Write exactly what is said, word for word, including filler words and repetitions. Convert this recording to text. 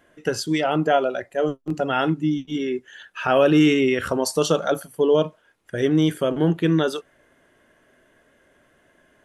التسويق عندي على الاكونت، انا عندي حوالي خمستاشر الف فولور، فاهمني؟ فممكن